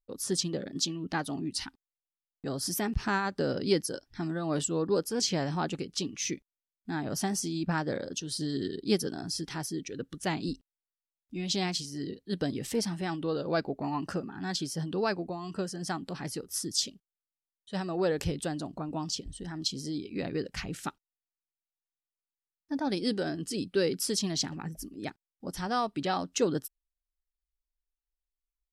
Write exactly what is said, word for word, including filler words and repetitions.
有刺青的人进入大众浴场。有 百分之十三 的业者他们认为说如果遮起来的话就可以进去，那有 百分之三十一 的就是业者呢是他是觉得不在意。因为现在其实日本也非常非常多的外国观光客嘛，那其实很多外国观光客身上都还是有刺青，所以他们为了可以赚这种观光钱，所以他们其实也越来越的开放。那到底日本人自己对刺青的想法是怎么样？我查到比较旧的